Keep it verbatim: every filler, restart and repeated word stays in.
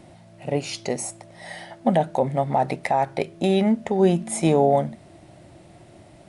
richtest. Und da kommt nochmal die Karte Intuition.